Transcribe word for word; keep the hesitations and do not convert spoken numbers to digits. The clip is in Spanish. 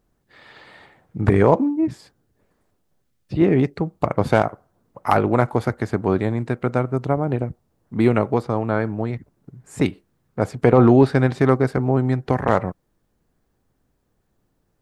De ovnis, sí he visto un par. O sea, algunas cosas que se podrían interpretar de otra manera. Vi una cosa una vez muy... Sí, así, pero luz en el cielo que hace movimientos raros.